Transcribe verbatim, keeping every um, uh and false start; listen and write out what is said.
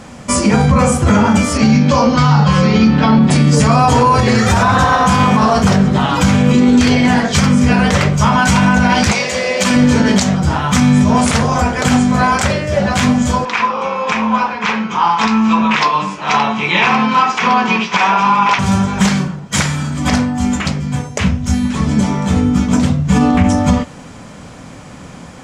Все в прострации, тонации, конфликт, все будет обалденно. И не о чем скоротать, мама надо ежедневно. сто сорок раз проверить, а потом все отдельно. Все просто офигенно, все ништяк.